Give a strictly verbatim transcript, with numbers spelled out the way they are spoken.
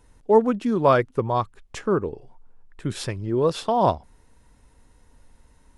Or would you like the Mock Turtle to sing you a song?